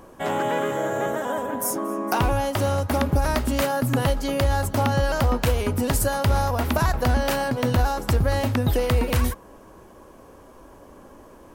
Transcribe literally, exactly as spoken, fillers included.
Arise, oh compatriots, Nigeria's call obey to serve our fatherland. We love to rank the thing.